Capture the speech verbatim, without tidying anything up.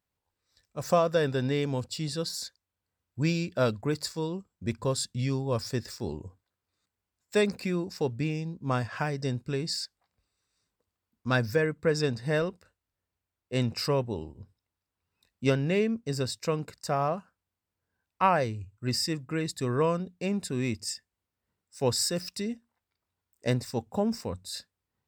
Our Father, in the name of Jesus, we are grateful because you are faithful. Thank you for being my hiding place, my very present help in trouble. Your name is a strong tower. I receive grace to run into it for safety and for comfort